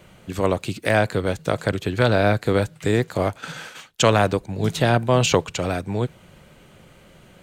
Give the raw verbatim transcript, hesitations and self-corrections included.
hogy valaki elkövette, akár úgy, hogy vele elkövették a családok múltjában, sok család múlt,